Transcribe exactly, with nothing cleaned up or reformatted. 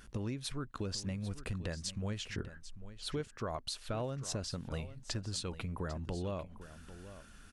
The leaves were glistening with condensed moisture. Swift drops fell incessantly to the soaking ground below.